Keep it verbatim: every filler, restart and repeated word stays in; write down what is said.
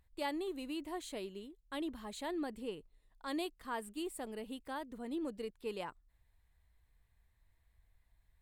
त्यांनी विविध शैली आणि भाषांमध्ये अनेक खाजगी संग्रहिका ध्वनिमुद्रित केल्या.